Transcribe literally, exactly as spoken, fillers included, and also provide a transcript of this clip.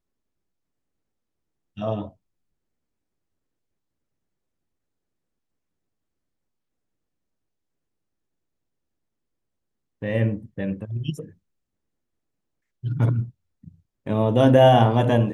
اه. فهمت فهمت. الموضوع ده عامة